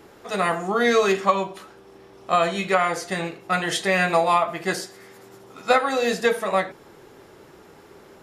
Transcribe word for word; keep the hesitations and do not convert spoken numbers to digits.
And I really hope uh, you guys can understand a lot, because that really is different. Like